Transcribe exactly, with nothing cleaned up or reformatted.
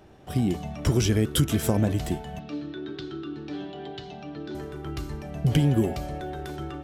Prier pour gérer toutes les formalités. Bingo.